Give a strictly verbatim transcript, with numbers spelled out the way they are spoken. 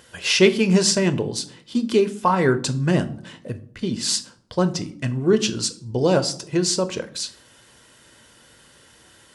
By shaking his sandals, he gave fire to men, and peace, plenty, and riches blessed his subjects.